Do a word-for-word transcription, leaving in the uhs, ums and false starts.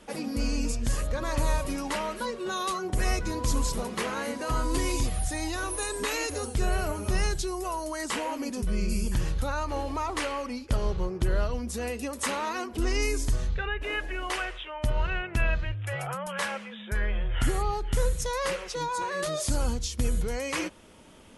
Gonna have you all night long, begging to slow grind on me. See, I'm that nigga, girl, that you always want me to be. Climb on my rodeo, but girl, take your time, please. Gonna give you what you want and everything I'll have you saying. You're contagious, touch me, babe.